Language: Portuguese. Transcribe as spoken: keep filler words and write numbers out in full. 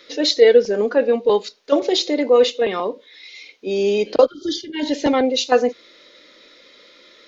festeiros. Eu nunca vi um povo tão festeiro igual o espanhol. E todos os finais de semana eles fazem